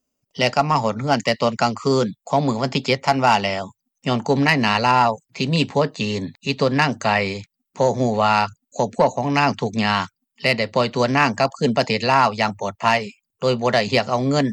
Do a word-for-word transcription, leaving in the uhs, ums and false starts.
และก็มาหอนเฮือนแต่ตอนกลางคืนของมื้อวันที่เจ็ดธันวาแล้วย้อนกลุ่มนายหน้าลาวที่มีผัวจีนอีตนนางไก่พอฮู้ว่าครอบครัวของนางทุกข์ยากและได้ปล่อยตัวนางกลับคืนประเทศลาวอย่างปลอดภัยโดยบ่ได้เรียกเอาเงิน